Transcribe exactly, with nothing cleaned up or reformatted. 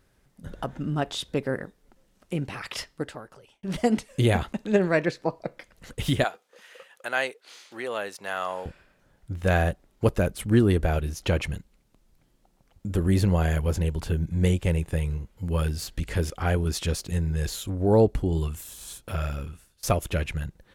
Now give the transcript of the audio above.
a much bigger impact rhetorically than yeah than writer's block. Yeah. And I realize now that what that's really about is judgment. The reason why I wasn't able to make anything was because I was just in this whirlpool of, of self-judgment